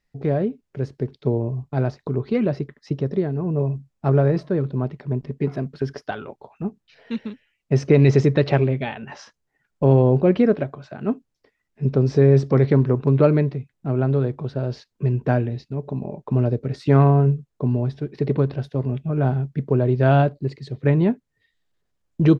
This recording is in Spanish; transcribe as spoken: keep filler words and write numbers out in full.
que hay respecto a la psicología y la psic- psiquiatría, ¿no? Uno habla de esto y automáticamente piensan, pues es que está loco, ¿no? Es que necesita echarle ganas o cualquier otra cosa, ¿no? Entonces, por ejemplo, puntualmente, hablando de cosas mentales, ¿no? Como, como la depresión, como esto- este tipo de trastornos, ¿no? La bipolaridad, la esquizofrenia. Yo